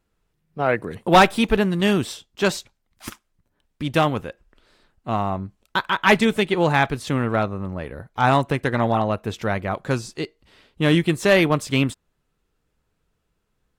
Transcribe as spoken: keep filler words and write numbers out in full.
I agree. Why keep it in the news? Just be done with it. Um, I, I do think it will happen sooner rather than later. I don't think they're going to want to let this drag out because it. You know, you can say once the game's